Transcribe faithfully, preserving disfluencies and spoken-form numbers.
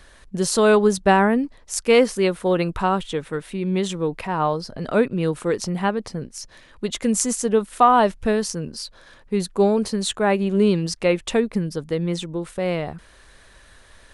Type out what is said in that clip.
The soil was barren, scarcely affording pasture for a few miserable cows and oatmeal for its inhabitants, which consisted of five persons, whose gaunt and scraggy limbs gave tokens of their miserable fare.